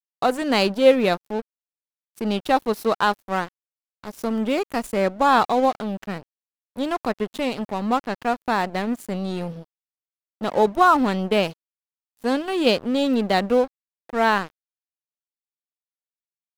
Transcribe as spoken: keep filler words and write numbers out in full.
ɔdze Nigeriafo sinitwafo so afra. Asomdwee kasaebɔ a ɔwɔ Nkran nye no kɔtwetwee nkɔmmɔ kakra faa dɛm sene yi ho. Na obuaa hɔn dɛ, sene no yɛ n'enyidado koraa.